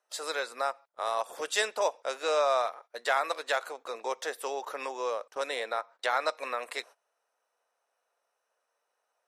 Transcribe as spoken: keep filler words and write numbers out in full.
치즈르즈나 후진토 그 자낙 자급 근고체 조 큰노고 토네나 자낙 난케